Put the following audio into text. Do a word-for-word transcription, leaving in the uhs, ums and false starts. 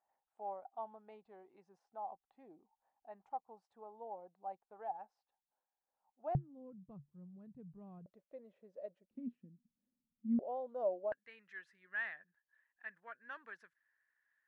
for Alma Mater is a snob too, and truckles to a lord like the rest. When Lord Buckram went abroad to finish his education, you all know what dangers he ran, and what numbers of